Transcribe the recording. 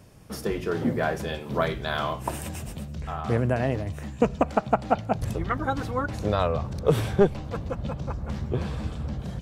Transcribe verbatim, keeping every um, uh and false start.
What stage are you guys in right now? Uh, we haven't done anything. Do you remember how this works? Not at all.